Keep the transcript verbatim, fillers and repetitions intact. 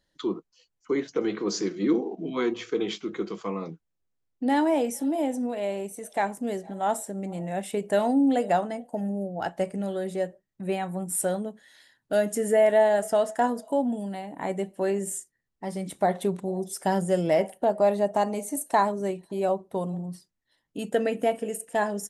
tudo. Foi isso também que você viu ou é diferente do que eu tô falando? Não, é isso mesmo, é esses carros mesmo. Nossa, menino, eu achei tão legal, né? Como a tecnologia vem avançando. Antes era só os carros comuns, né? Aí depois a gente partiu para os carros elétricos, agora já tá nesses carros aí que autônomos. E também tem aqueles carros